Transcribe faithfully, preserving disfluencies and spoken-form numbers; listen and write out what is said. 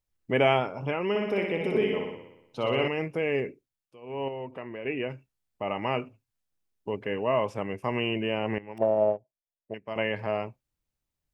Mira, realmente, ¿qué te digo? O sea, obviamente todo cambiaría para mal, porque, wow, o sea, mi familia, mi mamá, mi pareja.